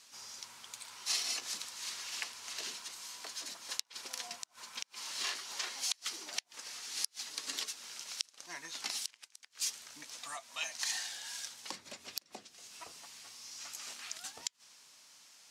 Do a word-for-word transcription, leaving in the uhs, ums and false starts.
There it is. Drop back.